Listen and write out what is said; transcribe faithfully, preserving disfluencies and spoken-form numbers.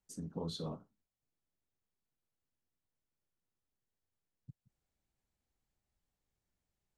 ですね、投資は。